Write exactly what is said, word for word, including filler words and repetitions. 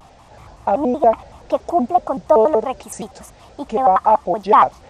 amiga que cumple con todos los requisitos y que va a apoyar